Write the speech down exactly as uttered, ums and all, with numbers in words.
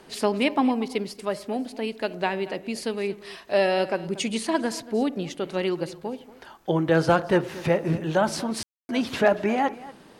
В Псалме, по-моему, семьдесят восьмом стоит, как Давид описывает э, как бы чудеса Господни, что творил Господь. Und er sagte, lass uns nicht verbergen